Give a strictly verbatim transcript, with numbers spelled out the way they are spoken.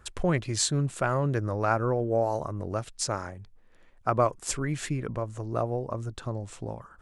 Its point he soon found in the lateral wall on the left side, about three feet above the level of the tunnel floor.